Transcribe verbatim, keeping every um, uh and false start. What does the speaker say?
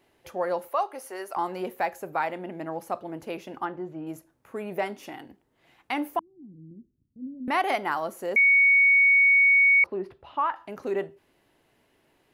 Tutorial focuses on the effects of vitamin and mineral supplementation on disease prevention. And finally, meta-analysis included pot included